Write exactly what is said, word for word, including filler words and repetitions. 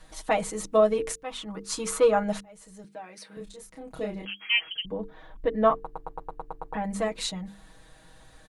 faces bore the expression which you see on the faces of those who have just concluded but not transaction.